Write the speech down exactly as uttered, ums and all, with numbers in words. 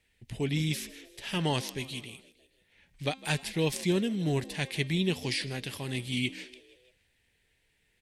پلیس تماس بگیریم و اطرافیان مرتکبین خشونت خانگی